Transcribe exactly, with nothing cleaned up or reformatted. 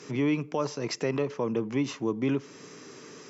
Viewing posts extended from the bridge were built